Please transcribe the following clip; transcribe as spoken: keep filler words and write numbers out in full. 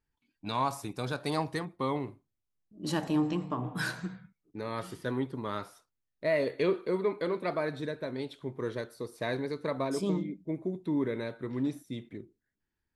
Nossa, então já tem há um tempão. Já tem um tempão. Nossa, isso é muito massa. É, eu, eu, não, eu não trabalho diretamente com projetos sociais, mas eu trabalho com, Sim. com cultura, né, para o município.